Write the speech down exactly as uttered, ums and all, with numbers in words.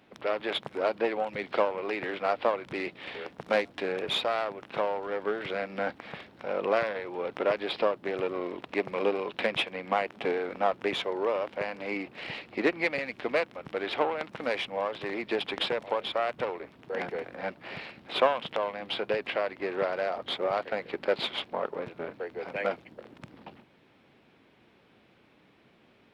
I just, I, they wanted me to call the leaders, and I thought it'd be, mate, uh, Cy would call Rivers and uh, uh, Larry would, but I just thought it'd be a little, give him a little attention. He might uh, not be so rough, and he, he didn't give me any commitment, but his whole inclination was that he just accept what Cy told him. Very and, good. And Saltonstall and him said they'd try to get right out, so I Very think that that's a smart way to do it. Very good. Thank you.